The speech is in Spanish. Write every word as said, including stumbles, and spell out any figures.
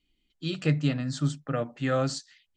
y que tienen sus propios